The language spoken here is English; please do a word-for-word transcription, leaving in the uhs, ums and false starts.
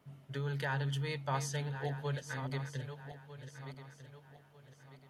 Dual carriageway passing Oakwood and Gibden.